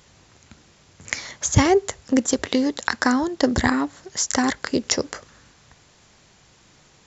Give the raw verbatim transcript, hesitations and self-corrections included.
сайт, где плюют аккаунты brawl stars youtube.